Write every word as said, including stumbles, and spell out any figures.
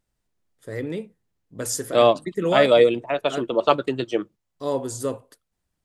فاهمني؟ بس في اه. اغلبيه ايوه الوقت ايوه، الامتحانات عشان بتبقى صعبه تنزل جيم. اه بالظبط.